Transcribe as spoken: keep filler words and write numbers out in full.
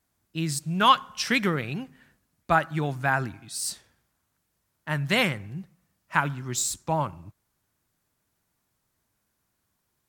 is not triggering, but your values. And then how you respond.